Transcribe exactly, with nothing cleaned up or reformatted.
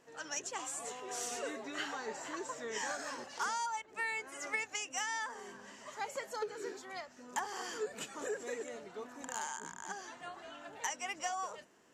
On my chest. What are you doing to my sister? Oh, it burns. It's ripping. Oh. Press it so it doesn't drip. Uh, Megan, go clean up. Uh, I'm gonna go.